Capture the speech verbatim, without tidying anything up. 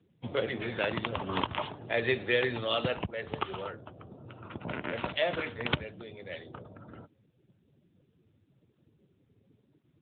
Very, very, that is not as if there is no other place in the world. And everything they're doing in animal.